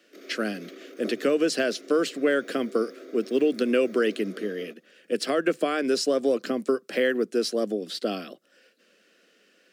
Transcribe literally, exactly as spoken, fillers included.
trend. And Tecovas has first wear comfort with little to no break-in period. It's hard to find this level of comfort paired with this level of style.